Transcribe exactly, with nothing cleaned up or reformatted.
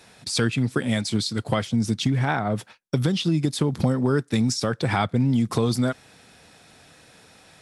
searching for answers to the questions that you have, eventually you get to a point where things start to happen and you close in that.